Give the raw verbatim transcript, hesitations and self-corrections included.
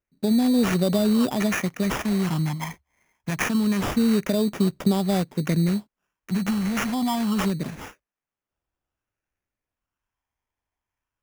Pomalu zvedají a zase klesají ramena. Jak se mu na šíji kroutí tmavé kudrny, vidí jizvu na jeho žebrech.